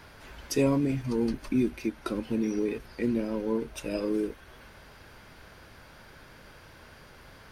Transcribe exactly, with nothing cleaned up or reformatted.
Tell me whom you keep company with, and I will tell you.